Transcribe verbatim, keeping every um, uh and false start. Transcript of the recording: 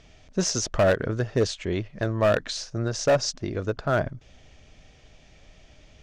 This is part of the history and marks the necessity of the time.